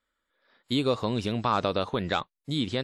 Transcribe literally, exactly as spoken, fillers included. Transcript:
一个横行霸道的混账，一天